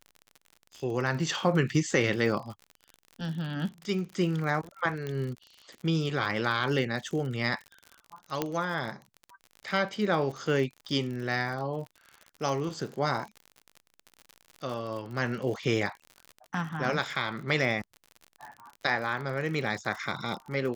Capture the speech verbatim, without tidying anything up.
โอ้โฮ ร้านที่ชอบเป็นพิเศษเลยเหรอ? อือฮึ จริง ๆ แล้วมันมีหลายร้านเลยนะช่วงเนี้ย เอาว่า ถ้าที่เราเคยกินแล้วเรารู้สึกว่า เอ่อ มันโอเคอะ อะฮแล้วะ ราคาไม่แรง แต่ร้านมันไม่ได้มีหลายสาขาอะ ไม่รู้